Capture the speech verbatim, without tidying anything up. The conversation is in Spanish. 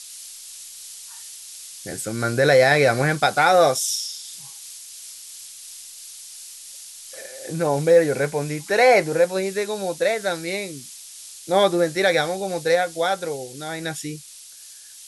Nelson Mandela, ya quedamos empatados. Eh, no, hombre, yo respondí tres. Tú respondiste como tres también. No, tu mentira, quedamos como tres a cuatro. Una vaina así.